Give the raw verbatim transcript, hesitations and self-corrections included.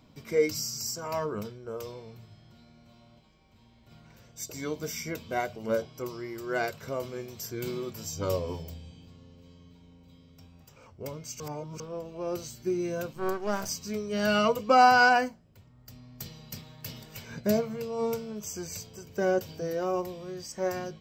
in case sorrow know. Steal the ship back, let the re-rack come into the zone. One strong was the everlasting alibi. Everyone insisted that they always had